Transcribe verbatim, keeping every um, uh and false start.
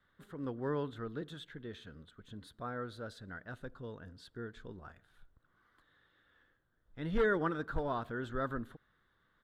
from the world's religious traditions, which inspires us in our ethical and spiritual life. And here, one of the co-authors, Reverend